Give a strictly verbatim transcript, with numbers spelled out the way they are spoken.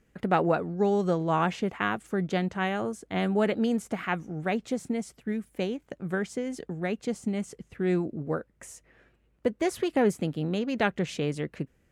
about what role the law should have for Gentiles and what it means to have righteousness through faith versus righteousness through works. But this week I was thinking maybe Doctor Shazer could